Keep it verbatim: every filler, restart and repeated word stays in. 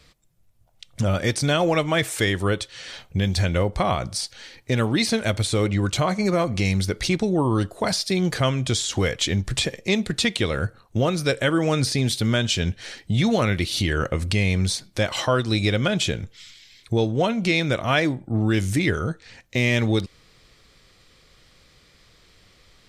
Uh, it's now one of my favorite Nintendo pods. In a recent episode, you were talking about games that people were requesting come to Switch. In, in particular, ones that everyone seems to mention. You wanted to hear of games that hardly get a mention. Well, one game that I revere and would